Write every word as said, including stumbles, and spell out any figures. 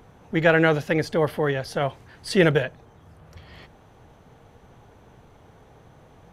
we got another thing in store for you. So see you in a bit.